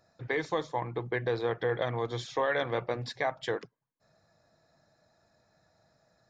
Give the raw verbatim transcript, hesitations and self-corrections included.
The base was found to be deserted and was destroyed and weapons captured.